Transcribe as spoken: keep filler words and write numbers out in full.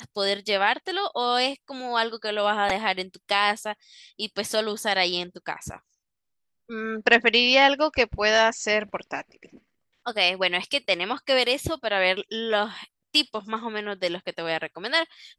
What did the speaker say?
poder llevártelo o es como algo que lo vas a dejar en tu casa y pues solo usar ahí en tu casa? Mm, preferiría algo que pueda ser portátil. Ok, bueno, es que tenemos que ver eso para ver los tipos más o menos de los que te voy a recomendar,